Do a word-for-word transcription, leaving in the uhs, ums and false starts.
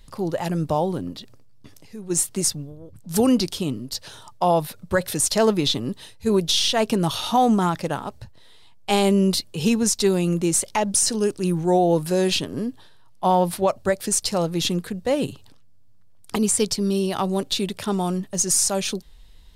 called Adam Boland, who was this wunderkind of breakfast television who had shaken the whole market up, and he was doing this absolutely raw version of what breakfast television could be. And he said to me, I want you to come on as a social